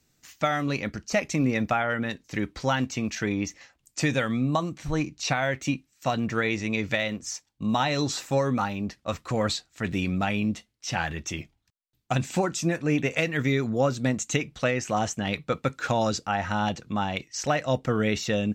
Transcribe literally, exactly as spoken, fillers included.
firmly in protecting the environment through planting trees, to their monthly charity fundraising events, Miles for Mind, of course, for the Mind charity. Unfortunately, the interview was meant to take place last night, but because I had my slight operation